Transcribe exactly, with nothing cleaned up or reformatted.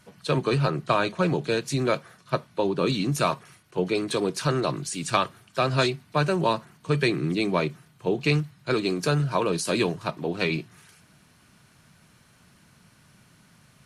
將舉行大規模嘅戰略核部隊演習，普京將會親臨視察。但係拜登話佢並唔認為普京喺度認真考慮使用核武器。